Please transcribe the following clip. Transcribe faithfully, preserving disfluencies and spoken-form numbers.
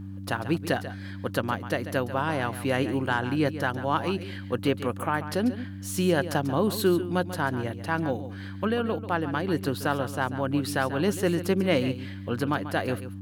Tawita, o tamaita i tau vai au fiai ulalia tangoai o Deborah Crichton, Sia Tamosu, Matania Tango. O leo lo pale mai le tau sala sa mo New South Wales le teminei, o le tamaita i